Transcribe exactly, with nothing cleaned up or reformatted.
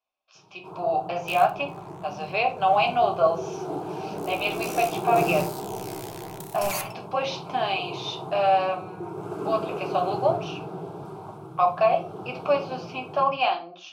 tipo asiático, estás a ver? Não é noodles, é mesmo efeito esparguete. Uh, depois tens uh, outra que é só de legumes, ok? E depois os italianos